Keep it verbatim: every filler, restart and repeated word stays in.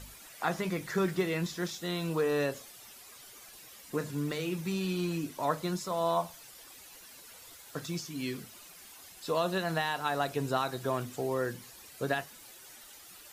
I think it could get interesting with with maybe Arkansas or T C U. So other than that, I like Gonzaga going forward. But that